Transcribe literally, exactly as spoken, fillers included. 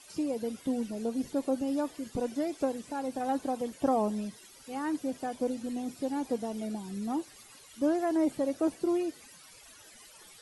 Sì, è del tunnel, l'ho visto con i miei occhi, il progetto risale tra l'altro a Veltroni e anzi è stato ridimensionato da Menanno. Dovevano essere costruiti